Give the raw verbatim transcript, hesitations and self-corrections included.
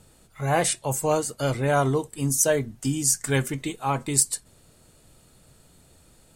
Rash offers a rare look inside these graffiti artists.